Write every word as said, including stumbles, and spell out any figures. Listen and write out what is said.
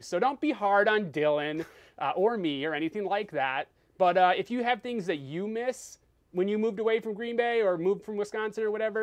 So don't be hard on Dylan uh, or me or anything like that. But uh, if you have things that you miss when you moved away from Green Bay or moved from Wisconsin or whatever,